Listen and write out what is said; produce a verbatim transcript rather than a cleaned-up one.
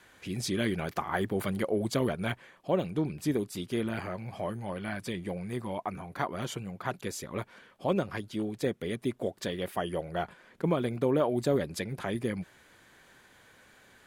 顯示咧，原來大部分嘅澳洲人咧，可能都唔知道自己咧響海外咧，即係用呢個銀行卡或者信用卡嘅時候咧，可能係要即係俾一啲國際嘅費用嘅，咁啊令到咧澳洲人整體嘅